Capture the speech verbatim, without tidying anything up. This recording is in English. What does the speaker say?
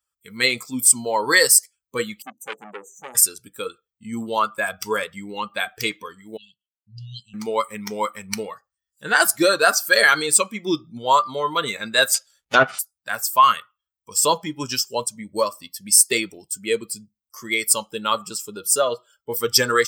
It may include some more risk, but you keep taking those chances because you want that bread, you want that paper, you want more and more and more. And that's good. That's fair. I mean, some people want more money, and that's that's that's fine. But some people just want to be wealthy, to be stable, to be able to create something not just for themselves, but for generations